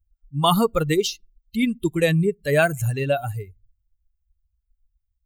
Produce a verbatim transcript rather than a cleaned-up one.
माह प्रदेश तीन तुकड्यांनी तयार झालेला आहे.